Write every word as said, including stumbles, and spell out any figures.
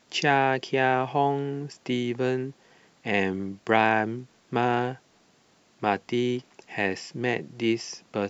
Chia Kiah Hong Steve and Braema Mathi has met this person